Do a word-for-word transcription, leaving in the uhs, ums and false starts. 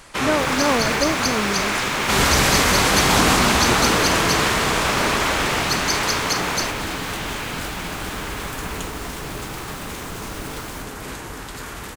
No, no, I don't know